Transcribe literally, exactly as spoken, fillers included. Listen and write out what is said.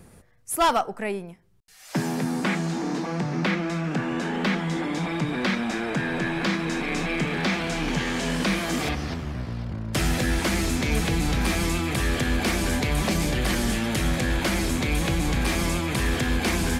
Слава Україні!